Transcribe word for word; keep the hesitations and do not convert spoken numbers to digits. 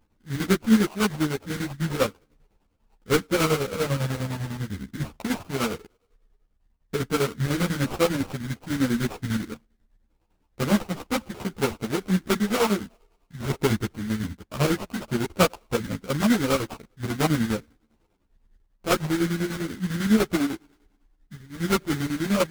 Никакие свадьбы не разбирать. Это, естественно, это невероятно самые цивилизованные вещи мира. Потому что в спорте все просто. Вот не побежал за столько моментов, а в искусстве вот так понять. А мне нравится, другому нельзя. Так бы нету, нету,